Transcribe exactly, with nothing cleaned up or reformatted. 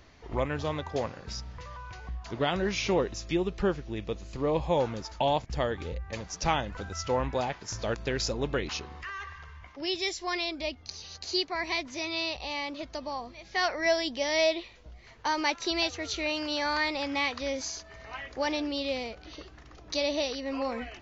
runners on the corners. The grounder's short is fielded perfectly, but the throw home is off target, and it's time for the Storm Black to start their celebration. We just wanted to keep our heads in it and hit the ball. It felt really good. Um, my teammates were cheering me on, and that just wanted me to get a hit even more.